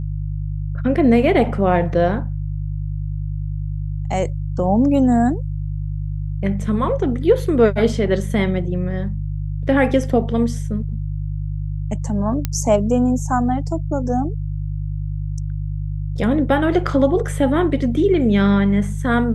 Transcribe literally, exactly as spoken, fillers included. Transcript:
Kanka ne gerek vardı? E, doğum günün. Ya tamam da biliyorsun böyle şeyleri sevmediğimi. Bir de herkes toplamışsın. E tamam, sevdiğin insanları topladım. Yani ben öyle kalabalık seven biri değilim yani. Sen